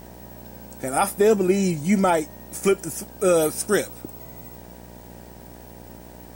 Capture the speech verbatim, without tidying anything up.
And I still believe you might flip the uh, script.